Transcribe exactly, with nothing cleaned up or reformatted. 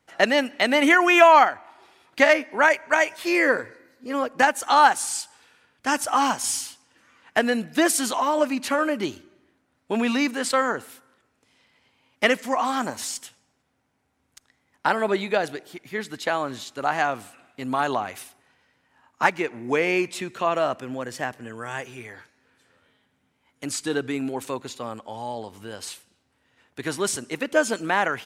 And then, and then here we are, okay? Right, right here. You know, like that's us. That's us. And then this is all of eternity when we leave this earth. And if we're honest, I don't know about you guys, but here's the challenge that I have in my life. I get way too caught up in what is happening right here instead of being more focused on all of this. Because listen, if it doesn't matter